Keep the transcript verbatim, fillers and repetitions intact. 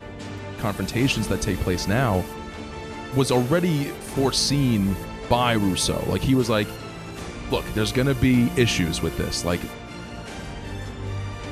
confrontations that take place now was already foreseen by Rousseau. Like, he was like, look, there's going to be issues with this. Like,